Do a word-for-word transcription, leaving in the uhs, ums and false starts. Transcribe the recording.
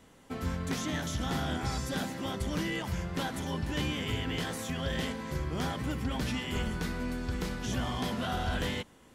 Tu chercheras un taf pas trop dur, pas trop payé mais assuré, un peu planqué. J'emballe